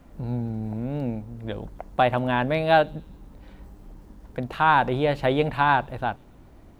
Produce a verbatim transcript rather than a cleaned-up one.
อืมเดี๋ยวไปทำงานไม่งั้นก็เป็นทาสไอ้เหี้ยใช้เยี่ยงทาสไอ้สัตว์